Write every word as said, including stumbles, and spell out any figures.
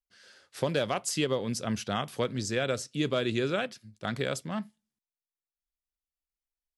von der Watz hier bei uns am Start. Freut mich sehr, dass ihr beide hier seid. Danke erstmal.